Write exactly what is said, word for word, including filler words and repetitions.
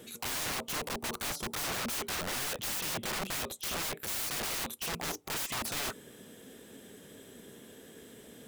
Na odcinku podcastu Kawa przy kawie, dzisiaj drugi odcinek z serii odcinków poświęconych